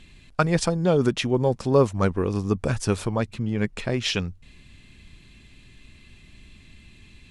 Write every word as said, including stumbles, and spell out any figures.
And yet I know that you will not love my brother the better for my communication.